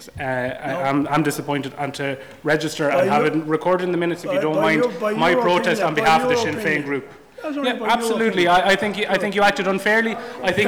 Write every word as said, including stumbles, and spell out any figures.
Uh, no. I'm, I'm disappointed, and to register by and have it recorded in the minutes, if by, you don't mind, your, my protest opinion, on behalf of the Sinn Féin group. Yeah, absolutely. I, I think you, I think you acted unfairly. I think